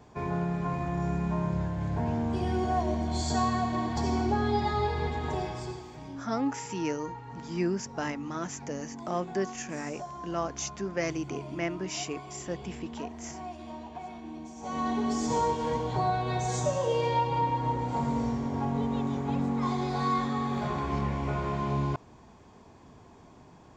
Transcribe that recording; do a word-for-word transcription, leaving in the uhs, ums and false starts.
Hung seal used by masters of the tribe lodged to validate membership certificates.